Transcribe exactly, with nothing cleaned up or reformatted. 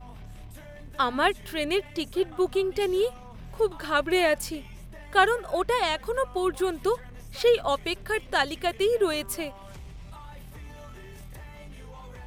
আমার ট্রেনের টিকিট বুকিংটা নিয়ে খুব ঘাবড়ে আছি কারণ ওটা এখনো পর্যন্ত সেই অপেক্ষার তালিকাতেই রয়েছে।